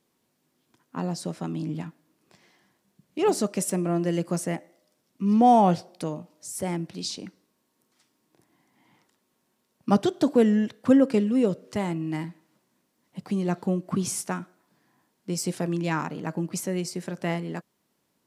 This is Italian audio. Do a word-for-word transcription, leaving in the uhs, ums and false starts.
alla sua famiglia. Io lo so che sembrano delle cose molto semplici, ma tutto quel, quello che lui ottenne, e quindi la conquista dei suoi familiari, la conquista dei suoi fratelli, la